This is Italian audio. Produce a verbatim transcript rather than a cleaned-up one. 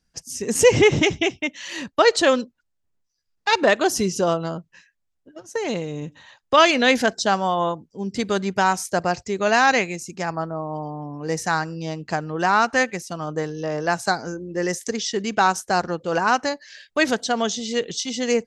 Sì, sì. Poi c'è un... Vabbè, così sono. Sì. Poi noi facciamo un tipo di pasta particolare che si chiamano lasagne incannulate, che sono delle, lasa- delle strisce di pasta arrotolate. Poi facciamo cice-